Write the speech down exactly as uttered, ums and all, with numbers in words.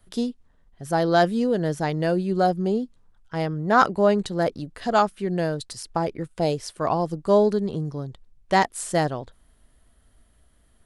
Becky, as I love you and as I know you love me, I am not going to let you cut off your nose to spite your face for all the gold in England. That's settled."